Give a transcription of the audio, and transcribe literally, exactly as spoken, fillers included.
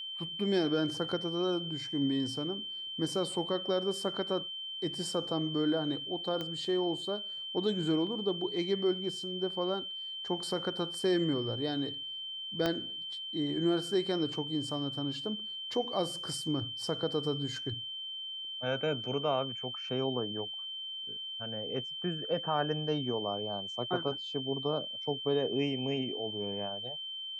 Tuttum yani, ben sakatata da düşkün bir insanım. Mesela sokaklarda sakatat eti satan böyle hani o tarz bir şey olsa o da güzel olur da bu Ege bölgesinde falan çok sakatat sevmiyorlar. Yani ben e, üniversitedeyken de çok insanla tanıştım. Çok az kısmı sakatata düşkün. Evet, evet, burada abi çok şey olayı yok. Hani et düz et halinde yiyorlar yani. Sakatat işi burada çok böyle ıy mıy oluyor yani.